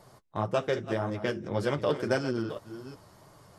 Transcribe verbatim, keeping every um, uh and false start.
اعتقد يعني كده، وزي ما انت قلت ده